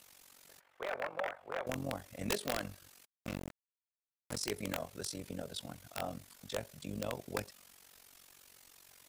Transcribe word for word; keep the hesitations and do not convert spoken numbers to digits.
We have one more. We have one more. And this one, let's see if you know. Let's see if you know this one. Um, Jeff, do you know what